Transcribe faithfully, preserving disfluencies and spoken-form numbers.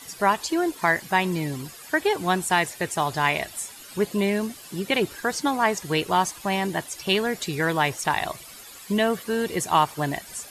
It's brought to you in part by Noom. Forget one-size-fits-all diets. With Noom, you get a personalized weight loss plan that's tailored to your lifestyle. No food is off limits.